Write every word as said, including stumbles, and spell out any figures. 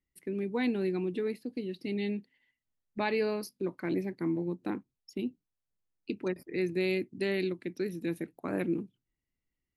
que es muy bueno. Digamos, yo he visto que ellos tienen varios locales acá en Bogotá, ¿sí? Y pues es de, de lo que tú dices, de hacer cuadernos.